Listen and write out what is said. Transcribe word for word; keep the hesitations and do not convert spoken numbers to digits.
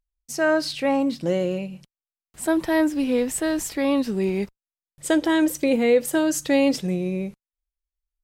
so strangely. Sometimes behave so strangely. Sometimes behave so strangely.